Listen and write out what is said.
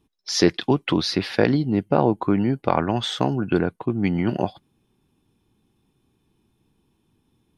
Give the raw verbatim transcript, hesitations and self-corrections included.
Cette autocéphalie n'est pas reconnue par l'ensemble de la communion orthodoxe.